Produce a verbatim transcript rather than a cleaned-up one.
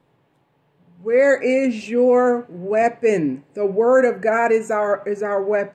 Where is your weapon? The word of God is our is our weapon.